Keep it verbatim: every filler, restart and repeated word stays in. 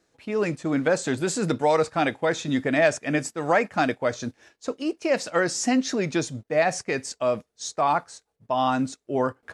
appealing to investors? This is the broadest kind of question you can ask, and it's the right kind of question. So E T Fs are essentially just baskets of stocks, bonds, or